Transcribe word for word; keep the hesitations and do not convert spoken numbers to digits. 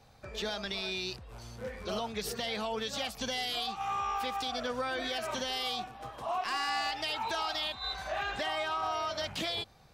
Germany, the longest stay holders yesterday, fifteen in a row yesterday, and they've done it. They are the king.